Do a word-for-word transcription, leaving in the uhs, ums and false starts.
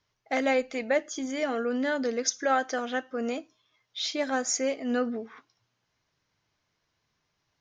Elle a été baptisée en l'honneur de l'explorateur japonais Shirase Nobu.